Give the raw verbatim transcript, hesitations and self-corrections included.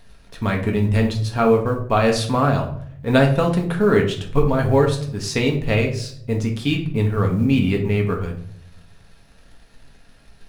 to my good intentions, however, by a smile, and I felt encouraged to put my horse to the same pace and to keep in her immediate neighborhood.